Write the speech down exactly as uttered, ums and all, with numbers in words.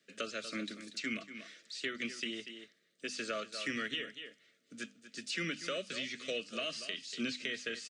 it does have something to do with the tumor. So here we can see this is our tumor here. The, the tumor itself is usually called last stage. In this case, there's